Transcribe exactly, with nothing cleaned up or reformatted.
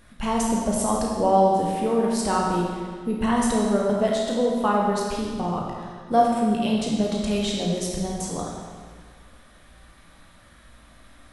Past the basaltic wall of the fjord of Stapi, we passed over a vegetable fibrous peat bog, left from the ancient vegetation of this peninsula.